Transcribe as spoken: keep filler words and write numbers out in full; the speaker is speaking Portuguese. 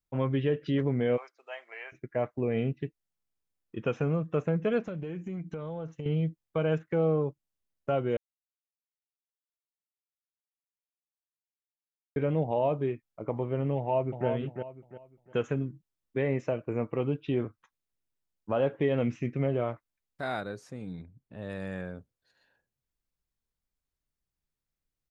como objetivo meu estudar inglês, ficar fluente. E tá sendo, tá sendo interessante. Desde então, assim, parece que eu, sabe, virando um hobby, acabou virando um hobby pra mim. Tá sendo bem, sabe, tá sendo produtivo. Vale a pena, me sinto melhor. Cara, assim, é,